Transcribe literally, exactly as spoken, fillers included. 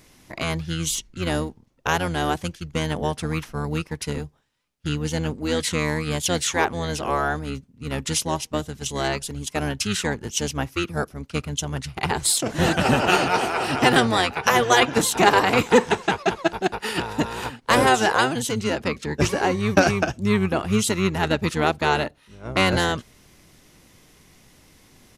and he's, you know, I don't know, I think he'd been at Walter Reed for a week or two. He was in a wheelchair. He had, still had shrapnel in his arm. He, you know, just lost both of his legs, and he's got on a T-shirt that says, "My feet hurt from kicking so much ass." And I'm like, I like this guy. I have it. I'm going to send you that picture because you, you, you don't. He said he didn't have that picture. I've got it, no, and um.